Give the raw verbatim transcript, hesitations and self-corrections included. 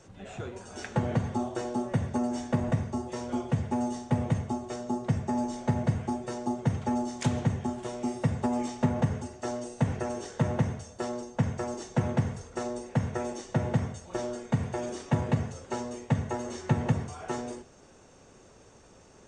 Let me show you.